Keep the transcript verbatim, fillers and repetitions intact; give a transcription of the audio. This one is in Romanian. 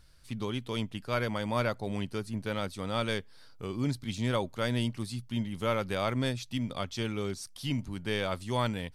fi dorit o implicare mai mare a comunității internaționale în sprijinirea Ucrainei, inclusiv prin livrarea de arme. Știm acel schimb de avioane